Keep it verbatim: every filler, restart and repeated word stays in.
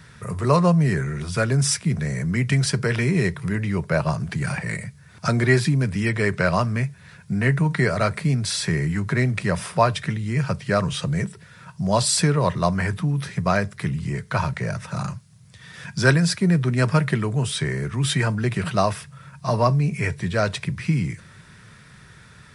Vladimir Zelensky ने meeting से पहले एक वीडियो पैगाम दिया है। अंग्रेजी में दिए गए पैगाम में नेटो के अराकीन से यूक्रेन की अफवाज के लिए हथियारों समेत मुअस्सिर और लामहदूद हिमायत के लिए कहा गया था। ज़ेलेंस्की ने दुनिया भर के लोगों से रूसी हमले के खिलाफ अवामी एहतिजाज की भी